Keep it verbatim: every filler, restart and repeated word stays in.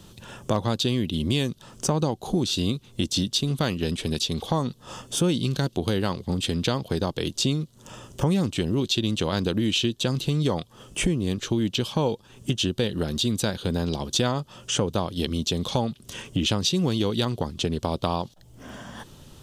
包括监狱里面遭到酷刑以及侵犯人权的情况，所以应该不会让王全璋回到北京。同样卷入七零九案的律师江天勇，去年出狱之后，一直被软禁在河南老家，受到严密监控。以上新闻由央广整理报道。